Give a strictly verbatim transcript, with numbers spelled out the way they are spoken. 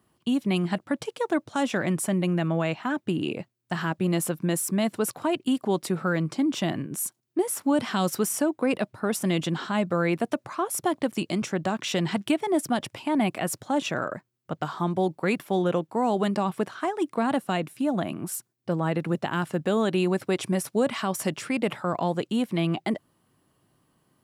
Evening had particular pleasure in sending them away happy. The happiness of Miss Smith was quite equal to her intentions. Miss Woodhouse was so great a personage in Highbury that the prospect of the introduction had given as much panic as pleasure, but the humble, grateful little girl went off with highly gratified feelings, delighted with the affability with which Miss Woodhouse had treated her all the evening, and